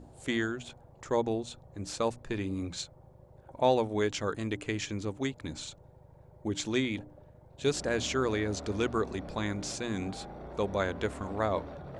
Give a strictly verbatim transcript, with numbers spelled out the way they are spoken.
fears, troubles, and self-pityings, all of which are indications of weakness, which lead, just as surely as deliberately planned sins, though by a different route,